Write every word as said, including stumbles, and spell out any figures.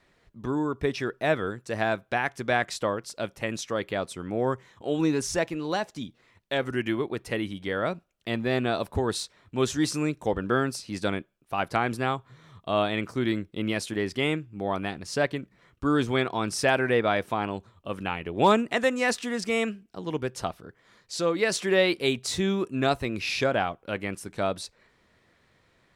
Brewer pitcher ever to have back-to-back starts of ten strikeouts or more. Only the second lefty ever to do it with Teddy Higuera. And then, uh, of course, most recently, Corbin Burnes. He's done it five times now, uh, and including in yesterday's game. More on that in a second. Brewers win on Saturday by a final of nine to one. And then yesterday's game, a little bit tougher. So yesterday, a two nothing shutout against the Cubs.